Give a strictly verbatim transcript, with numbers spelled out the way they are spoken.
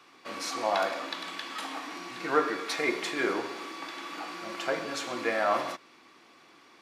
and slide. You can rip your tape too. I'll tighten this one down.